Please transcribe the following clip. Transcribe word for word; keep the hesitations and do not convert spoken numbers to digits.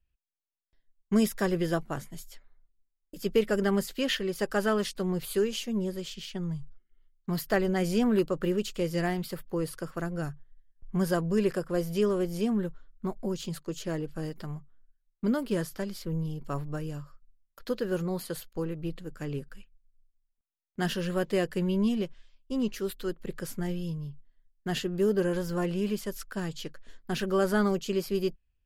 Мы искали безопасность. И теперь, когда мы спешились, оказалось, что мы все еще не защищены. Мы встали на землю и по привычке озираемся в поисках врага. Мы забыли, как возделывать землю, но очень скучали по этому. Многие остались в ней, пав в боях. Кто-то вернулся с поля битвы калекой. Наши животы окаменели и не чувствуют прикосновений. Наши бедра развалились от скачек. Наши глаза научились видеть